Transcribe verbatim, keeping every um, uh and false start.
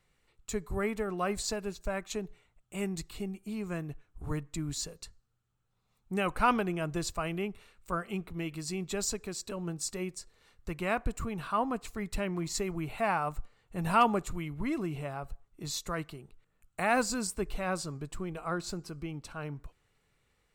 to greater life satisfaction and can even reduce it. Now, commenting on this finding for Inc magazine, Jessica Stillman states, the gap between how much free time we say we have and how much we really have is striking, as is the chasm between our sense of being time poor.